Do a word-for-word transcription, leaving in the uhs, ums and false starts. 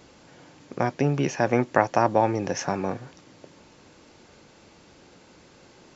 Nothing Beats having Prata Bomb in The Summer